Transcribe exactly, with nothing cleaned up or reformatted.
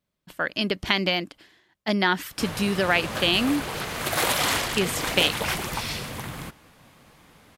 for independent enough to do the right thing is fake.